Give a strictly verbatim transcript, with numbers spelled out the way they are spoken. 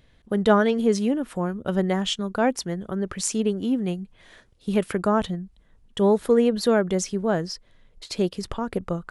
When donning his uniform of a National Guardsman on the preceding evening, he had forgotten, dolefully absorbed as he was, to take his pocket-book.